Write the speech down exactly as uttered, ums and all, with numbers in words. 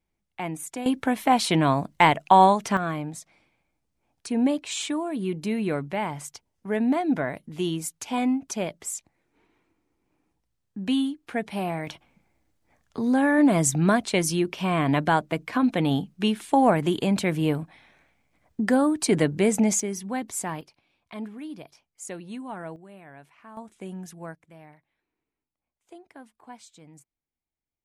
and stay professional at all times. To make sure you do your best, remember these ten tips. Be prepared. Learn as much as you can about the company before the interview. Go to the business's website and read it so you are aware of how things work there. Think of questions